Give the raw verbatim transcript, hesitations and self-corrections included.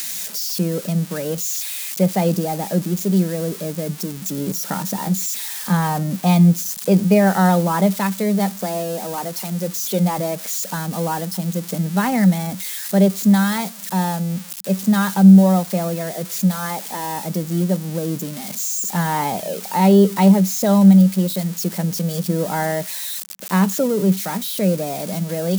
to embrace this idea that obesity really is a disease process. Um, and it, there are a lot of factors at play. A lot of times it's genetics. Um, a lot of times it's environment. But it's not um, it's not a moral failure. It's not uh, a disease of laziness. Uh, I I have so many patients who come to me who are absolutely frustrated and really